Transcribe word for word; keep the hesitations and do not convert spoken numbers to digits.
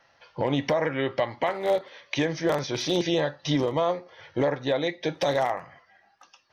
On y parle le pampang qui influence significativement leur dialecte tagar.